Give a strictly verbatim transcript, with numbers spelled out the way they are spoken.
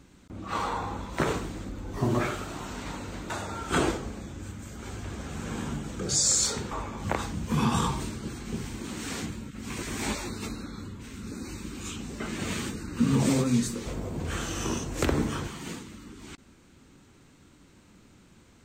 بس